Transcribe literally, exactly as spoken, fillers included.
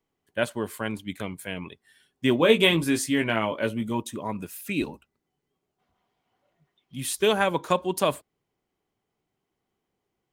That's where friends become family. The away games this year now, as we go to on the field, you still have a couple tough